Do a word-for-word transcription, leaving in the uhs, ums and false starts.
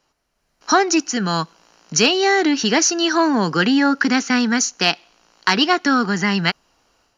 本日も ジェイアール 東日本をご利用くださいましてありがとうございます。